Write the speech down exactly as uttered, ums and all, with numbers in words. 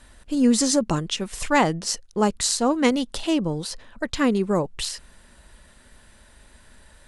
He uses a bunch of threads, like so many cables or tiny ropes.